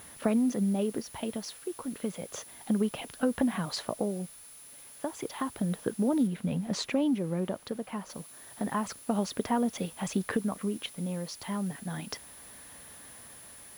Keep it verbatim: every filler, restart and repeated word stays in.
Friends and neighbours paid us frequent visits, and we kept open house for all. Thus it happened that one evening a stranger rode up to the castle and asked for hospitality, as he could not reach the nearest town that night.